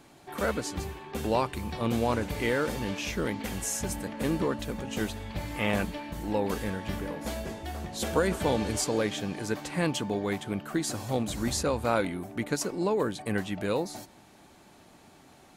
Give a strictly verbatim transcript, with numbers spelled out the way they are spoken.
crevices, blocking unwanted air and ensuring consistent indoor temperatures and lower energy bills. Spray foam insulation is a tangible way to increase a home's resale value because it lowers energy bills,